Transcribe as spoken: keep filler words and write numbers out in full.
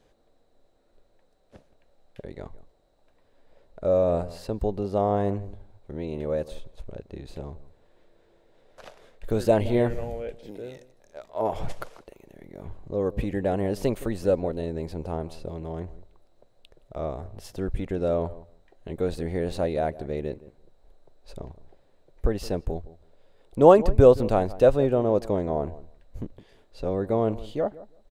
There you go. Uh, simple design for me anyway. That's, that's what I do. So it goes down here. Oh god dang it! There you go. A little repeater down here. This thing freezes up more than anything sometimes. So annoying. Uh, this is the repeater though, and it goes through here. That's how you activate it. So pretty simple. Annoying to build sometimes. Definitely don't know what's going on. So we're going here.